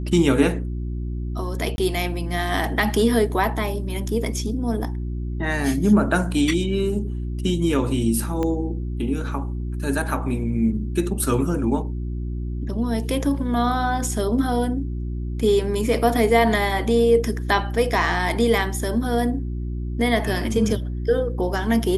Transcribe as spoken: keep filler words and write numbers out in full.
Thi nhiều thế? Ồ, tại kỳ này mình à, đăng ký hơi quá tay, mình đăng ký tận chín môn lận. À, nhưng mà đăng ký thi nhiều thì sau kiểu như học thời gian học mình kết thúc sớm hơn đúng không? Đúng rồi, kết thúc nó sớm hơn thì mình sẽ có thời gian là đi thực tập với cả đi làm sớm hơn. Nên là thường ở trên trường À, cứ cố gắng đăng ký